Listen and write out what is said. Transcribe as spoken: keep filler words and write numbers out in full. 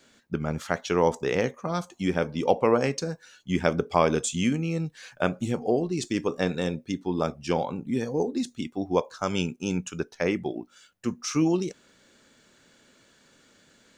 the manufacturer of the aircraft, you have the operator, you have the pilots union, um, you have all these people, and, and people like John, you have all these people who are coming into the table to truly